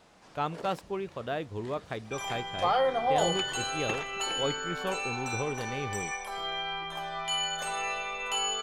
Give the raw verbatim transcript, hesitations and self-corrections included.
কাম-কাজ কৰি সদায় ঘৰুৱা খাদ্য খাই খাই তেওঁলোক এতিয়াও পঁয়ত্ৰিশৰ অনুৰ্ধৰ যেনেই হৈ